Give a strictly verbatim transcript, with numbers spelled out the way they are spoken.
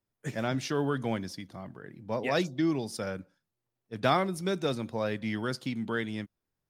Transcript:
And I'm sure we're going to see Tom Brady. But yes. like Doodle said, if Donovan Smith doesn't play, do you risk keeping Brady in?